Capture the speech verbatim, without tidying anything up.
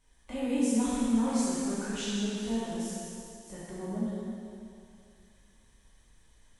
"There is nothing nicer for a cushion than feathers," said the woman.